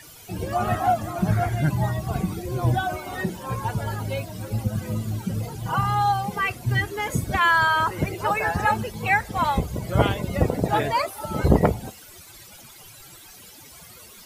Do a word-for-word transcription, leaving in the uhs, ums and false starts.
Oh my goodness, uh, enjoy yourself, be careful. Right.